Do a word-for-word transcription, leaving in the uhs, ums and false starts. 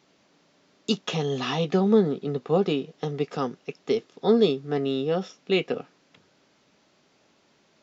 It can lie dormant in the body and become active only many years later.